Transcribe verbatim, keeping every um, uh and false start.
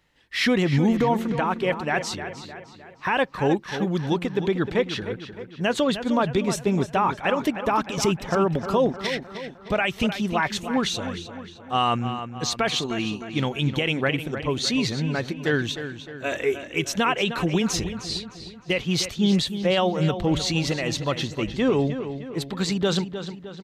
should have moved on from Doc after that series, had a coach who would look at the bigger picture, and that's always been my biggest thing with Doc. I don't think Doc is a terrible coach, but I think he lacks foresight, um, especially, you know, in getting ready for the postseason. And I think there's, uh, it's not a coincidence that his teams fail in the postseason as much as they do. It's because he doesn't